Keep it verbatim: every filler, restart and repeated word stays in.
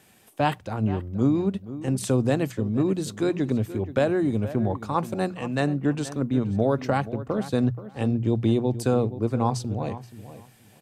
effect on your mood. And so then if your mood is good, you're going to feel better, you're going to feel more confident, and then you're just going to be a more attractive person, and you'll be able to live an awesome life.